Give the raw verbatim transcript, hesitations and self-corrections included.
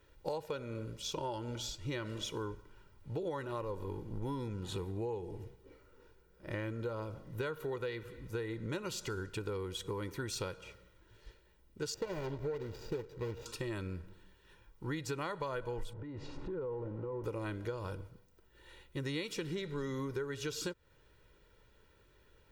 Often songs, hymns were born out of wombs of woe. And uh, therefore they they minister to those going through such. The Psalm forty-six, verse ten, reads in our Bibles, "Be still and know that I am God." In the ancient Hebrew, there is just simply